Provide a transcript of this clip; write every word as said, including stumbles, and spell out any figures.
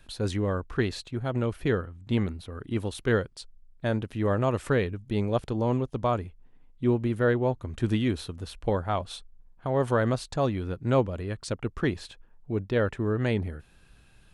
As you are a priest, you have no fear of demons or evil spirits, and if you are not afraid of being left alone with the body, you will be very welcome to the use of this poor house. However, I must tell you that nobody except a priest would dare to remain here.